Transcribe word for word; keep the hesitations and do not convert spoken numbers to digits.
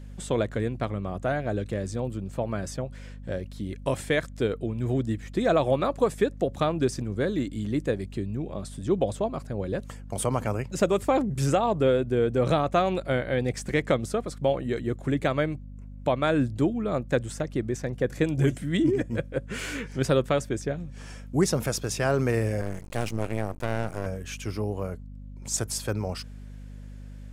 sur la colline parlementaire à l'occasion d'une formation euh, qui est offerte aux nouveaux députés. Alors, on en profite pour prendre de ces nouvelles et, et il est avec nous en studio. Bonsoir, Martin Ouellette. Bonsoir, Marc-André. Ça doit te faire bizarre de, de, de rentendre un, un extrait comme ça parce que, bon, il a, il a coulé quand même pas mal d'eau là, entre Tadoussac et Baie-Sainte-Catherine depuis. Mais ça doit te faire spécial. Oui, ça me fait spécial, mais euh, quand je me réentends, euh, je suis toujours euh, satisfait de mon choix.